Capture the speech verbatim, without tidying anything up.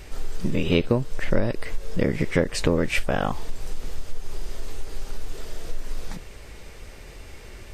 Vehicle, truck, there's your truck storage file.